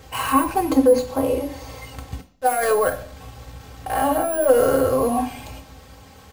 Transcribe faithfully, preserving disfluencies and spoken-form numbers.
What happened to this place? Sorry, we're... Oh...